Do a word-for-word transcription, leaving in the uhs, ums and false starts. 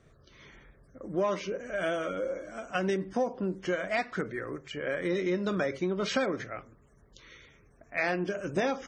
was uh, an important uh, attribute uh, in the making of a soldier. And therefore